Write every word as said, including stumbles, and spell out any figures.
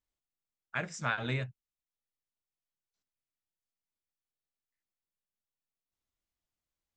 عارف اسماعيليه؟